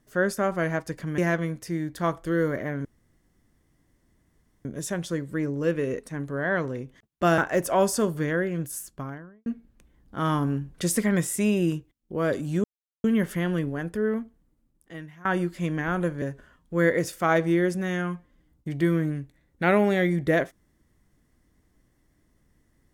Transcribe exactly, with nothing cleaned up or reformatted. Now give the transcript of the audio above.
First off, I have to commit having to talk through and essentially relive it temporarily. But it's also very inspiring um, just to kind of see what you and your family went through and how you came out of it, where it's five years now. You're doing, not only are you debt